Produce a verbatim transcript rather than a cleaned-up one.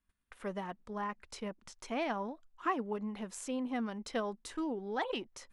for that black-tipped tail, I wouldn't have seen him until too late.